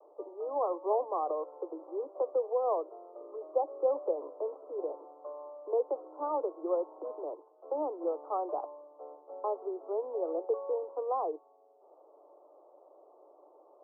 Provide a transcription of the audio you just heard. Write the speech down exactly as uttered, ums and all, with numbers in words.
You are role models for the youth of the world. Reject doping and cheating. Make us proud of your achievements and your conduct as we bring the Olympic game to life